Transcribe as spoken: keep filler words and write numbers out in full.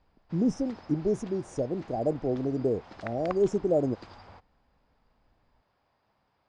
Mission impossible seven കാണാൻ പോകുന്നതിൻ്റെ ആവേശത്തിലാണ്.